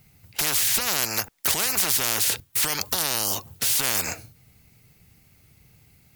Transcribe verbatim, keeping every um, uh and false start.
His Son cleanses us from all sin.